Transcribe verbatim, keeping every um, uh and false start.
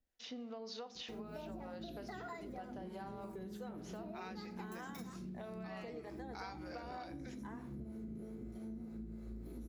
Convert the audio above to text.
Film dans ce genre, tu vois, genre, euh, je sais pas si tu connais Pattaya ou des trucs comme ça. Ah, j'ai détesté. Ah, ouais. Ah, bah, bah, ah.